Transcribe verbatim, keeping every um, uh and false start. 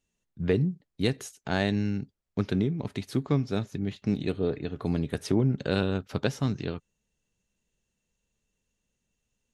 Wenn jetzt ein Unternehmen auf dich zukommt, sagt, sie möchten ihre ihre Kommunikation, äh, verbessern, ihre